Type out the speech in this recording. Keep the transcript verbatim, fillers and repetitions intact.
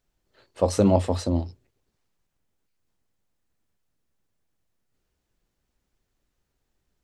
Forcément, forcément.